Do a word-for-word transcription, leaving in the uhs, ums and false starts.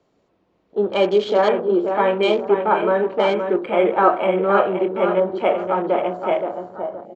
In addition, its finance department plans to carry out annual independent checks on the assets.